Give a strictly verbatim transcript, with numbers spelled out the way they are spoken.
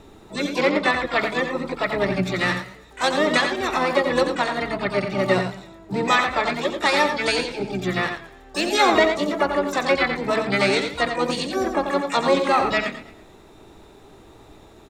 இரண்டு நாட்டு படைகள் குவிக்கப்பட்டு வருகின்றன. அங்கு நவீன ஆயுதங்களும் களமிறக்கப்பட்டிருக்கிறது. விமான படைகளும் தயார் நிலையில் இருக்கின்றன. இந்தியாவுடன் இந்த பக்கம் சண்டை நடத்தி வரும் நிலையில் தற்போது இன்னொரு பக்கம் அமெரிக்காவுடன்